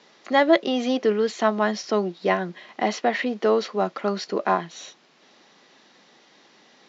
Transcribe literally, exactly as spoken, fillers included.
It's never easy to lose someone so young, especially those who are close to us.